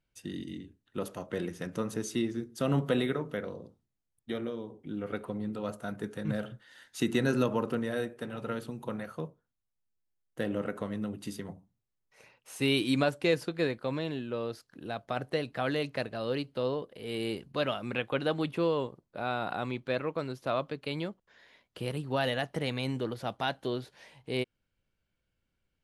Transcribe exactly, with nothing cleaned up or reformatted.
sí, los papeles. Entonces sí, sí, son un peligro, pero yo lo, lo recomiendo bastante tener. Si tienes la oportunidad de tener otra vez un conejo, te lo recomiendo muchísimo. Sí, y más que eso que se comen los, la parte del cable del cargador y todo, eh, bueno, me recuerda mucho a, a mi perro cuando estaba pequeño, que era igual, era tremendo, los zapatos.